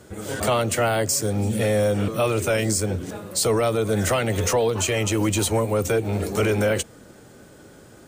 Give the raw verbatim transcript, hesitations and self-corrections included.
contracts and, and other things. And so rather than trying to control it and change it, we just went with it and put in the extra.